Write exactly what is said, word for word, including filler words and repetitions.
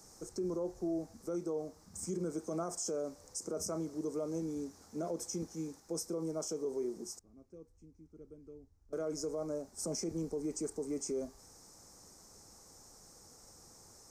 W tym roku wejdą firmy wykonawcze z pracami budowlanymi na odcinki po stronie naszego województwa. Na te odcinki, które będą realizowane w sąsiednim powiecie, w powiecie